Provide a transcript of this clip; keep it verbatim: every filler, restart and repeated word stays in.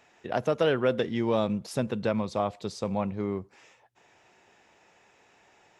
I thought that I read that you um, sent the demos off to someone who